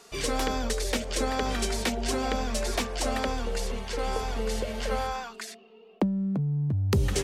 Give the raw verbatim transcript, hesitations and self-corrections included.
Drugs, drugs, drugs, drugs, drugs, drugs.